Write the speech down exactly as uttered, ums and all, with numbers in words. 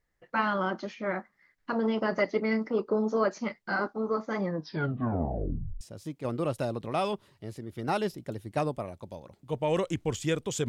办了，就是他们那个在这边可以工作签呃工作三年的签证。Así que Honduras está del otro lado en semifinales y calificado para la Copa Oro. Copa Oro y por cierto se